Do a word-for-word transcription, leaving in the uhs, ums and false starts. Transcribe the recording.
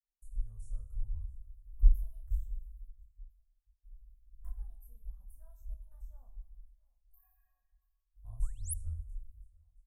osteosarcoma. 骨肉腫。跡について発音してみましょう。Osteocyte.